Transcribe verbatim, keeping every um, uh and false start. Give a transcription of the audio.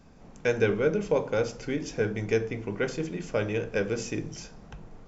and the weather forecast tweets have been getting progressively funnier ever since